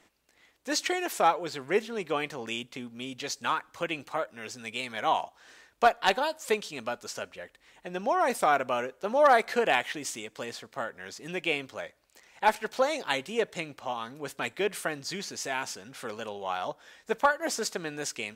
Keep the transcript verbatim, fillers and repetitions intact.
This train of thought was originally going to lead to me just not putting partners in the game at all, but I got thinking about the subject, and the more I thought about it, the more I could actually see a place for partners in the gameplay. After playing Idea Ping Pong with my good friend Zeus Assassin for a little while, the partner system in this game